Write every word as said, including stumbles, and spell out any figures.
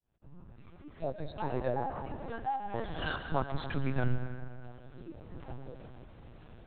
What is to be done?